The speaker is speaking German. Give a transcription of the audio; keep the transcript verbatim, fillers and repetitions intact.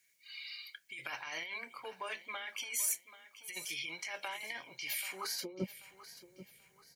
Wie bei allen Koboldmakis sind die Hinterbeine und die Fuß